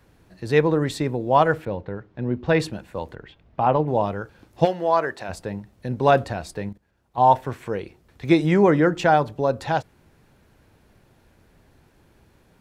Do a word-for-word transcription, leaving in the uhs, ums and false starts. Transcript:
is able to receive a water filter and replacement filters, bottled water, home water testing, and blood testing, all for free. To get you or your child's blood tested,